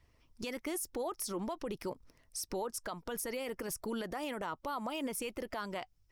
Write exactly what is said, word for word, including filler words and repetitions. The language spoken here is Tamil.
எனக்கு ஸ்போர்ட்ஸ் ரொம்ப பிடிக்கும். ஸ்போர்ட்ஸ் கம்பல்சரியா இருக்கிற ஸ்கூல்ல தான் என்னோட அப்பா அம்மா என்ன சேர்த்திருக்காங்க.